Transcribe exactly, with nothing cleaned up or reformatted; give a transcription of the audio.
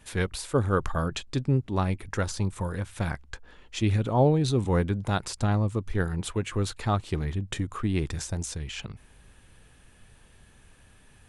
Phipps, for her part, didn't like dressing for effect. She had always avoided that style of appearance which was calculated to create a sensation.